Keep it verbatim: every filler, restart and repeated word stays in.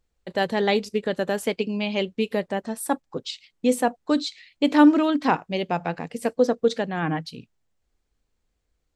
करता था, लाइट्स भी करता था, सेटिंग में हेल्प भी करता था, सब कुछ। ये सब कुछ ये थंब रूल था मेरे पापा का कि सबको सब कुछ करना आना चाहिए।